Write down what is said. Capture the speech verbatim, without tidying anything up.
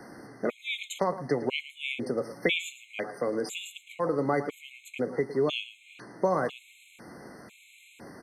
And I talk directly into the face of the microphone. This part of the microphone is going to pick you up. But